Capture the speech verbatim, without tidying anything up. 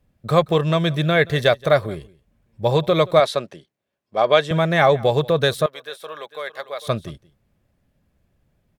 ମାଘ ପୂର୍ଣ୍ଣମୀ ଦିନ ଏଠି ଯାତ୍ରା ହୁଏ, ବହୁତ ଲୋକ ଆସନ୍ତି, ବାବାଜୀମାନେ ଆଉ ବହୁତ ଦେଶ ବିଦେଶରୁ ଲୋକ ଏଠାକୁ ଆସନ୍ତି ।